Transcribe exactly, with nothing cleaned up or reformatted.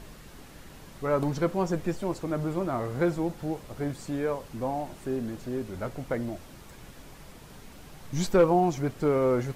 Voilà, donc je réponds à cette question, est-ce qu'on a besoin d'un réseau pour réussir dans ces métiers de l'accompagnement? Juste avant, je vais te... Je vais